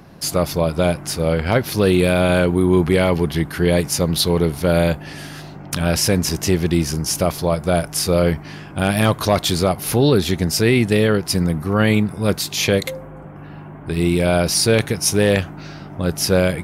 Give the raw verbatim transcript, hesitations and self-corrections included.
stuff like that. So hopefully uh, we will be able to create some sort of uh, uh, sensitivities and stuff like that. So uh, our clutch is up full, as you can see there, it's in the green. Let's check the uh, circuits there. Let's uh,